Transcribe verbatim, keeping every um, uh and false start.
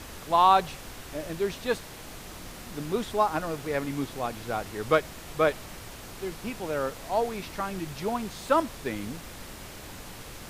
lodge, and, and there's just the moose lodge. I don't know if we have any moose lodges out here, but but there's people that are always trying to join something